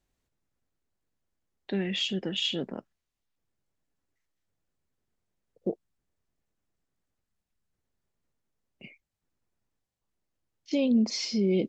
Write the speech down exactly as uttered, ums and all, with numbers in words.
对，是的，是的。我近期